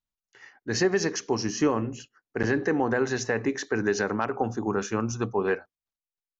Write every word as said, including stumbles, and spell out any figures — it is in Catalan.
Les seves exposicions presenten models estètics per desarmar configuracions de poder.